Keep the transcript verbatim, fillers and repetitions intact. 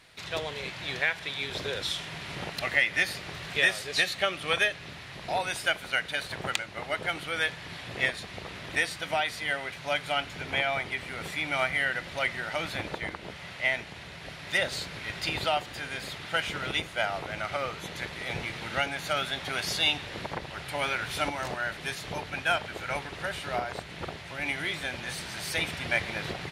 Tell them you, you have to use this. Okay, this, yeah, this, this this comes with it. All this stuff is our test equipment, but what comes with it is this device here, which plugs onto the male and gives you a female here to plug your hose into, and this, it tees off to this pressure relief valve and a hose, to, and you would run this hose into a sink or toilet or somewhere where if this opened up, if it overpressurized for any reason, this is a safety mechanism.